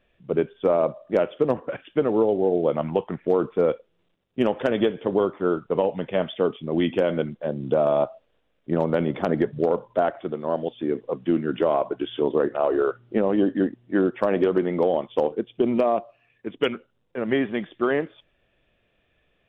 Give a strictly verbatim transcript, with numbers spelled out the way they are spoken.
But it's uh, yeah, it's been a it's been a real whirlwind. I'm looking forward to, you know, kind of getting to work here. Development camp starts in the weekend, and and uh, you know, and then you kind of get more back to the normalcy of, of doing your job. It just feels right now you're you know you're you're you're trying to get everything going. So it's been uh, it's been an amazing experience.